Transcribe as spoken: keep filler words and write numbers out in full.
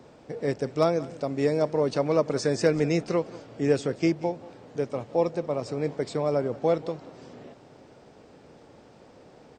Este plan también aprovechamos la presencia del ministro y de su equipo de transporte para hacer una inspección al aeropuerto.